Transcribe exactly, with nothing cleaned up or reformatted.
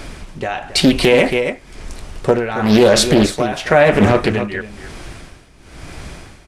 .tk, put it on a U S B flash drive and hook it into your